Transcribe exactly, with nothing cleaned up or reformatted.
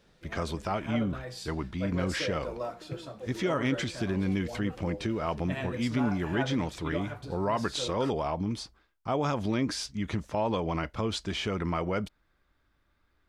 because without you, nice, there would be like, no show. If you are interested in the new three point two album, or even the original three, or Robert's solo albums, I will have links you can follow when I post this show to my website.